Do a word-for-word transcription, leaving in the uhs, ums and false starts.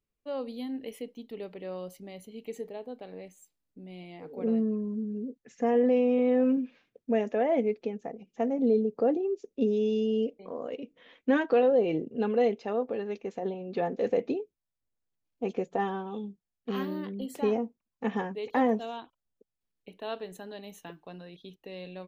recuerdo bien ese título, pero si me decís de qué se trata, tal vez me acuerde. Mm, sale, bueno, te voy a decir quién sale. Sale Lily Collins y Sí. hoy no me acuerdo del nombre del chavo, pero es el que sale en Yo antes de ti, el que está Ah, en sí, esa. ah, ajá. De hecho, Ah, estaba, estaba pensando en esa cuando dijiste Love